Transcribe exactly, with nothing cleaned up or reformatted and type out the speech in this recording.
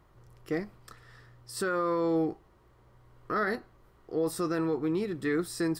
Okay, so all right. Also, then what we need to do, since